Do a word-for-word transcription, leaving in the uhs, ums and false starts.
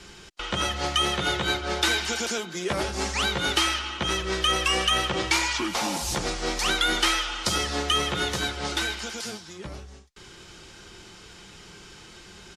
Could be us. Could be us.